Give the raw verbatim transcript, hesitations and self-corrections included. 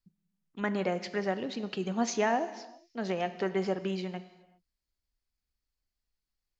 manera de expresarlo, sino que hay demasiadas, no sé, actos de servicio, una-